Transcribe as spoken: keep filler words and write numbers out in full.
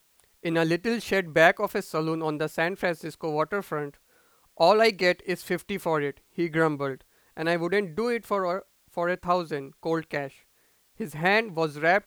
In a little shed back of a saloon on the San Francisco waterfront. All I get is fifty for it, he grumbled, and I wouldn't do it for a, for a thousand, cold cash. His hand was wrapped